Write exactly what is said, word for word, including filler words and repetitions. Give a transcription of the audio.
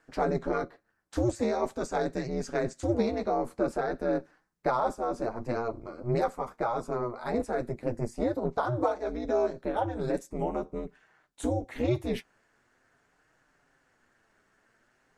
Charlie Kirk zu sehr auf der Seite Israels, zu wenig auf der Seite Gazas. Er hat ja mehrfach Gaza einseitig kritisiert und dann war er wieder, gerade in den letzten Monaten, zu kritisch.